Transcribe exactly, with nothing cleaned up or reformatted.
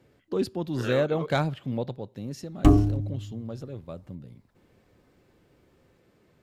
dois ponto zero é, é um carro com alta potência, mas é um consumo mais elevado também.